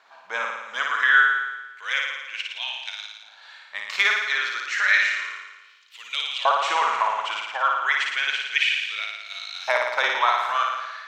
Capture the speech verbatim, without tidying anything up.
Been a member here forever, just a long time. And Kip is the treasurer for Noah's Ark Children's Home, which is part of Reach Ministries that I, I have a table out front.